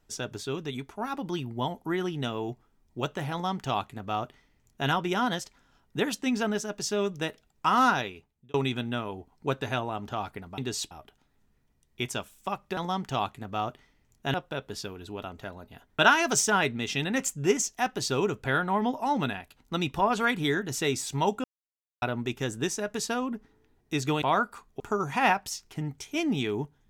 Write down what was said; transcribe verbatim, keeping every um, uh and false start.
this episode that you probably won't really know what the hell I'm talking about. And I'll be honest, there's things on this episode that I don't even know what the hell I'm talking about. It's a fucked hell I'm talking about. An up episode is what I'm telling you. But I have a side mission, and it's this episode of Paranormal Almanac. Let me pause right here to say smoke a bottom, because this episode is going to arc or perhaps continue